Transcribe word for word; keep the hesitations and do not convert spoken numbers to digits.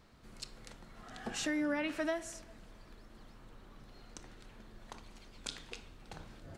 You sure you're ready for this?